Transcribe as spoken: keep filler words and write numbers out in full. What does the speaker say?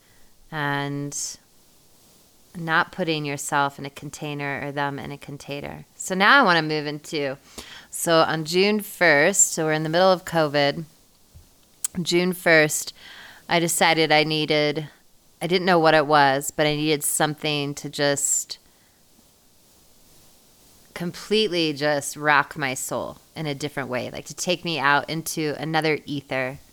and not putting yourself in a container or them in a container. So now I want to move into, so on June first, so we're in the middle of COVID, June first, I decided I needed, I didn't know what it was, but I needed something to just completely just rock my soul in a different way, like to take me out into another ether,